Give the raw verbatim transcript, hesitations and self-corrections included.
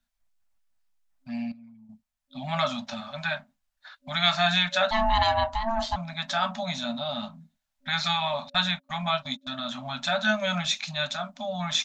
음, 너무나 좋다. 근데 우리가 사실 짜장면하면 빼놓을 수 없는 게 짬뽕이잖아. 그래서 사실 그런 말도 있잖아. 정말 짜장면을 시키냐, 짬뽕을